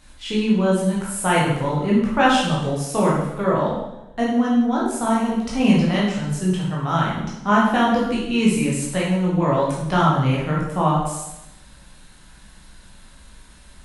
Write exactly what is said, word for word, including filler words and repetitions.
She was an excitable, impressionable sort of girl, and when once I had obtained an entrance into her mind, I found it the easiest thing in the world to dominate her thoughts.